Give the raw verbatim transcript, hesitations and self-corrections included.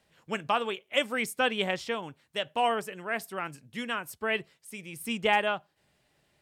When, by the way, every study has shown that bars and restaurants do not spread C D C data.